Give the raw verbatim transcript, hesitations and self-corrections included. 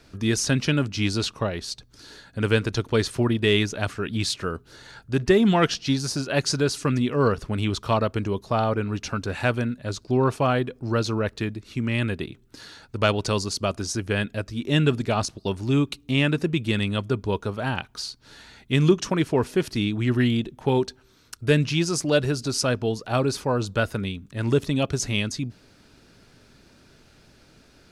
The Ascension of Jesus Christ, an event that took place forty days after Easter. The day marks Jesus' exodus from the earth when he was caught up into a cloud and returned to heaven as glorified, resurrected humanity. The Bible tells us about this event at the end of the Gospel of Luke and at the beginning of the book of Acts. In Luke twenty-four fifty, we read, quote, "Then Jesus led his disciples out as far as Bethany, and lifting up his hands, he